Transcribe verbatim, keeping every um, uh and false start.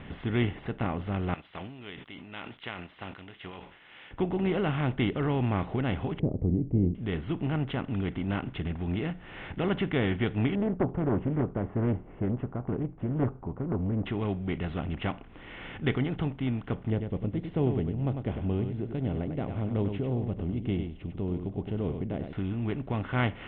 Syria sẽ tạo ra làn sóng người tị nạn tràn sang các nước châu Âu. Cũng có nghĩa là hàng tỷ euro mà khối này hỗ trợ Thổ Nhĩ Kỳ để giúp ngăn chặn người tị nạn trở nên vô nghĩa. Đó là chưa kể việc Mỹ liên tục thay đổi chiến lược tại Syria khiến cho các lợi ích chiến lược của các đồng minh châu Âu bị đe dọa nghiêm trọng. Để có những thông tin cập nhật và phân tích sâu về những mặc cả mới giữa các nhà lãnh đạo hàng đầu châu Âu và Thổ Nhĩ Kỳ, chúng tôi có cuộc trao đổi với đại sứ Nguyễn Quang Khai,